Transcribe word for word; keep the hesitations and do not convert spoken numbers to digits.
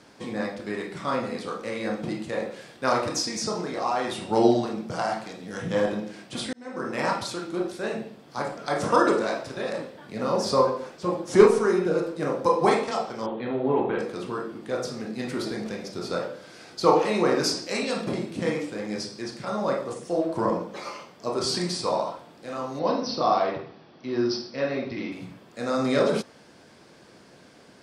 activated kinase, or A M P K. Now I can see some of the eyes rolling back in your head, and just remember, naps are a good thing. I've, I've heard of that today, you know, so so feel free to, you know, but wake up in a, in a little bit, because we've got some interesting things to say. So anyway, this A M P K thing is, is kind of like the fulcrum of a seesaw. And on one side is N A D, and on the other side